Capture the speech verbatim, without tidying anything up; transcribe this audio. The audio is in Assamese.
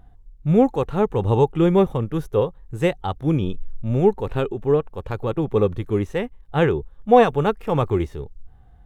মোৰ কথাৰ প্ৰভাৱক লৈ মই সন্তুষ্ট যে আপুনি মোৰ কথাৰ ওপৰত কথা কোৱাটো উপলব্ধি কৰিছে আৰু মই আপোনাক ক্ষমা কৰিছোঁ।